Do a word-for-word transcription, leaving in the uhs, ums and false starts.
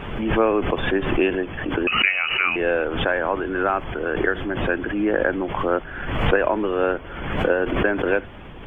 Ivo, bassist, Erik, uh, zij hadden inderdaad uh, eerst met zijn drieën en nog uh, twee andere uh, de band Red